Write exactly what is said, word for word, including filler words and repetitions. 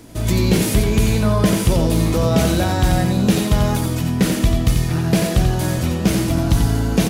Fino in fondo all'anima.